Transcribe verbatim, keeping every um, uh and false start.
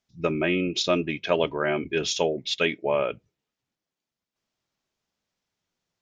The Maine Sunday Telegram is sold statewide.